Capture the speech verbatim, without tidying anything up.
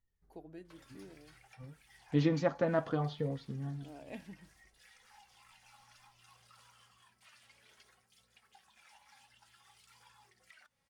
courbé du cul. Euh... Et j'ai une certaine appréhension aussi. Hein. Ouais.